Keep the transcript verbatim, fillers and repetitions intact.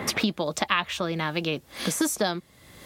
people to actually navigate the system.